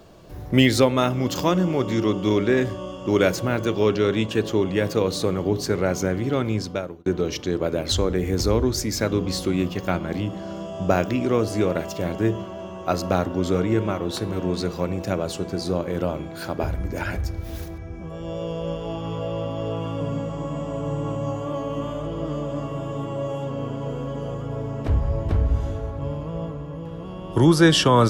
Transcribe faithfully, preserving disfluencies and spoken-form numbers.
میرزا محمود خان مدیرالدوله، دولتمرد قاجاری که تولیت آستان قدس رضوی را نیز بر عهده داشته و در سال هزار و سیصد و بیست و یک قمری بقیع را زیارت کرده، از برگزاری مراسم روزه‌خوانی توسط زائران خبر می‌دهد. روز شانزده